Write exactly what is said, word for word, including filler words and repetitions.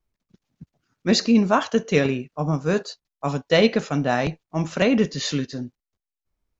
Miskien wachtet Tilly op in wurd of in teken fan dy om frede te sluten.